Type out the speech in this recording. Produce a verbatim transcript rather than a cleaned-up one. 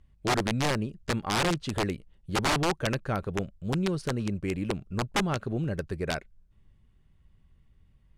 ஒரு விஞ்ஞானி தம் ஆராய்ச்சிகளை எவ்வளவோ கணக்காகவும் முன்யோசனையின் பேரிலும் நுட்பமாகவும் நடத்துகிறார்.